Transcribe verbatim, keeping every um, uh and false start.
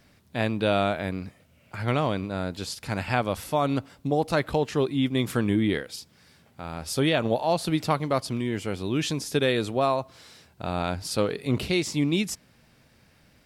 and uh, and I don't know, and uh, just kind of have a fun multicultural evening for New Year's. Uh, so yeah, and we'll also be talking about some New Year's resolutions today as well. Uh, so in case you need